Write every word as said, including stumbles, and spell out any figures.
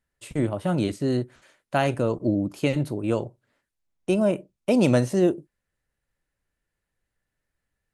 去，好像也是待个五天左右。因为哎，你们是